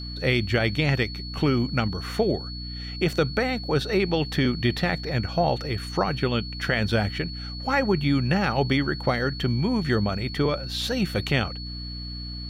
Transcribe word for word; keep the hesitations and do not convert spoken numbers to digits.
A gigantic clue number four. If the bank was able to detect and halt a fraudulent transaction, why would you now be required to move your money to a safe account?